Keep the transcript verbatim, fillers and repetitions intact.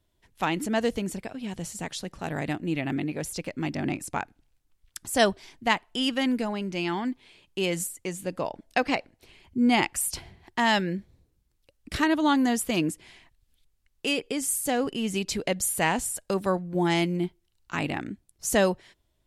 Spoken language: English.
find some other things that I go, oh yeah, this is actually clutter. I don't need it. I'm going to go stick it in my donate spot. So that even going down is, is the goal. Okay. Next, um, kind of along those things, it is so easy to obsess over one item. So